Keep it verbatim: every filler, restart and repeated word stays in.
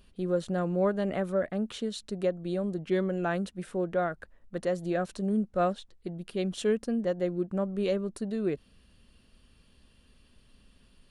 He was now more than ever anxious to get beyond the German lines before dark, but as the afternoon passed, it became certain that they would not be able to do it.